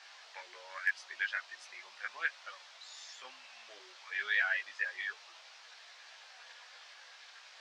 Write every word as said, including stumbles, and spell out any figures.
fotball og helst spille Champions League om fem år, så må jo jeg, hvis jeg gjør jobben,